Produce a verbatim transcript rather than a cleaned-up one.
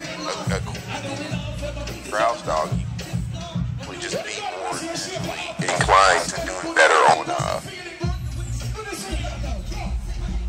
a, a Krause doggy would just be more inclined to do better on uh,